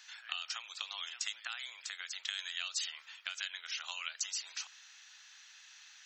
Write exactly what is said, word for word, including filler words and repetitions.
啊，川普总统已经答应这个金正恩的邀请，要在那个时候来进行